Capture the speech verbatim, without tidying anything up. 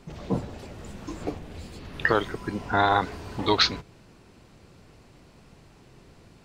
Только... А, Доксон.